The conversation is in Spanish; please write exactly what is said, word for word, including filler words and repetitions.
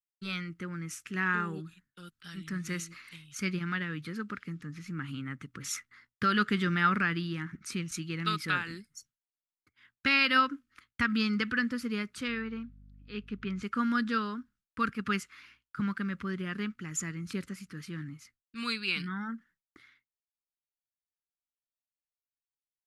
cliente, un esclavo. Uy, Entonces totalmente. sería maravilloso porque entonces imagínate pues todo lo que yo me ahorraría si él siguiera mis Total. órdenes. Pero también de pronto sería chévere eh, que piense como yo porque pues como que me podría reemplazar en ciertas situaciones, Muy bien. ¿no?